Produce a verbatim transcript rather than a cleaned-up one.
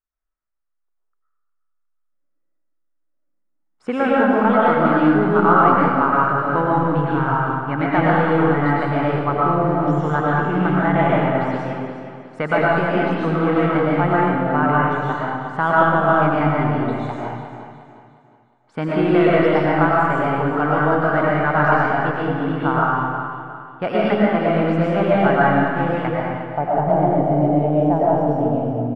Silloin kun Kalifornian kuuma aurinko koon pihaa ja metalliuumeista herkuva kuumuus sulatti ilman lädeeläisiä, Sebastian istui hirveiden pajujen varjossa salkovalkean hengessä. Sen viileydestä hän katselee, kuinka luontovedet ravasivat pitkin pihaa, ja ihmettelee, miksi se ei painanut heitä, vaikka hänellä se meni saataisiin.